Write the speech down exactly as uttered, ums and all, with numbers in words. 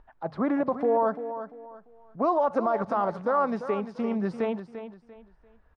I tweeted it before. Will Lutz and Michael Thomas, if they're on the Saints team, the Saints